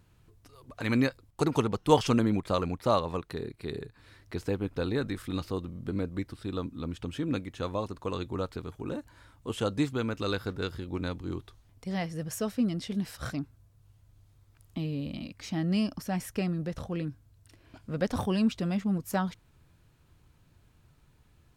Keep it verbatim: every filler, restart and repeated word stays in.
אני מניח, קודם כל זה בטוח שונה ממוצר למוצר, אבל כסטייטמנט כללי, עדיף לנסות באמת בי טו סי למשתמשים, נגיד שעברת את כל הרגולציה וכו', או שעדיף באמת ללכת דרך ארגוני הבריאות. תראה, זה בסוף עניין של נפחים. כשאני עושה הסכם עם בית חולים, ובית החולים משתמש במוצר